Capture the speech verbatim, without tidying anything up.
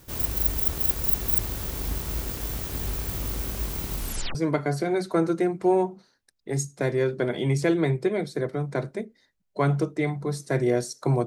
Pues en vacaciones, ¿cuánto tiempo estarías? Bueno, inicialmente me gustaría preguntarte, ¿cuánto tiempo estarías como